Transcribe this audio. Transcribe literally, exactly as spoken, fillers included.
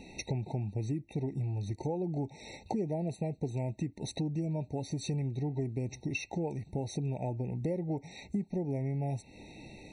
kompozitoru i muzikologu, koji je danas najpoznatiji po studijama posvećenim drugoj bečkoj školi, posebno Albanu Bergu i problemima